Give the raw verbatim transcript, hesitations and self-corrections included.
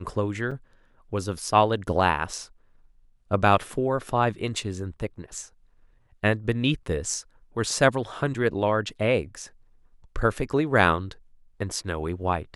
enclosure was of solid glass, about four or five inches in thickness, and beneath this were several hundred large eggs, perfectly round and snowy white.